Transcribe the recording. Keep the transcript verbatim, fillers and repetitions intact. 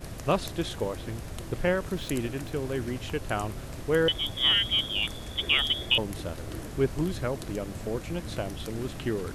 Thus discoursing, the pair proceeded until they reached a town where a homesteader, with whose help the unfortunate Samson was cured.